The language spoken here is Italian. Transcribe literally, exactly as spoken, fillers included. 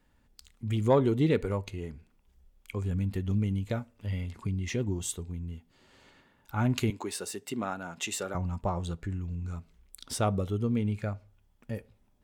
Vi voglio dire però che ovviamente domenica è il quindici agosto, quindi anche in questa settimana ci sarà una pausa più lunga. Sabato e domenica è